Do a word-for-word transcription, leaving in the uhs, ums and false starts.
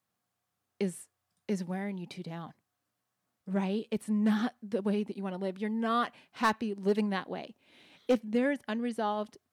is is wearing you two down, right? It's not the way that you want to live. You're not happy living that way. If there's unresolved